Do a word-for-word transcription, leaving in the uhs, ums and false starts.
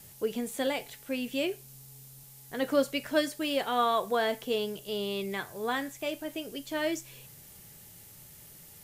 we can select preview. And of course, because we are working in landscape, I think we chose,